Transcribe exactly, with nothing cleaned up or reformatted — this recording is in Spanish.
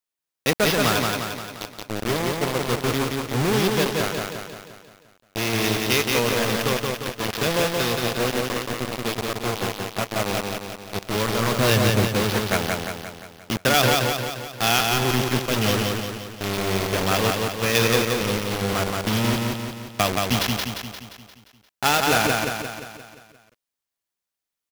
Esta semana ocurrió un recordatorio muy importante eh, que organizó el Consejo de Desarrollo a través de su órgano académico y trajo a un jurista español eh, llamado Pedro Martín Pautí a hablar